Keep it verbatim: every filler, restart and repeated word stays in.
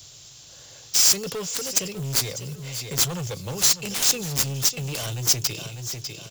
Singapore Philatelic Museum is one of the most interesting museums in the island city.